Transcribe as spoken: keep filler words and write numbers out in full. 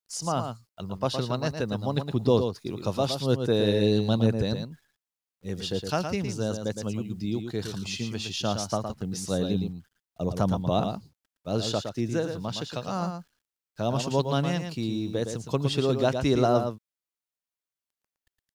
עצמה, על מפה של מנהטן, המון נקודות, כאילו כבשנו את מנהטן, ושהתחלתי עם זה, אז בעצם היו בדיוק חמישים ושישה סטארט-אפים ישראלים על אותה מפה, ואז שקתי את זה, ומה שקרה, קרה משהו מאוד מעניין, כי בעצם כל מי שלא הגעתי אליו,